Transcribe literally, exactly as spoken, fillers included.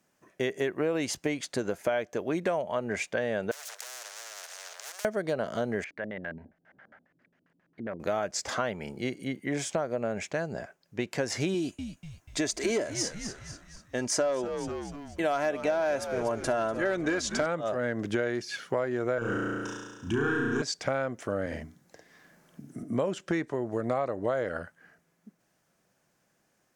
it, it really speaks to the fact that we don't understand. We're never going to understand, you know, God's timing. You, you're just not going to understand that because He just is. And so, you know, I had a guy ask me one time. During this time frame, Jace, while you're there, during this time frame, most people were not aware